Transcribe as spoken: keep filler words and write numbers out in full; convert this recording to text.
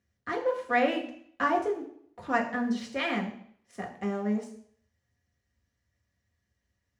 I'm afraid I didn't quite understand, said Alice.